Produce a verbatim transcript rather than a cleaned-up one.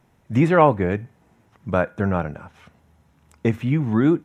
These are all good, but they're not enough. If you root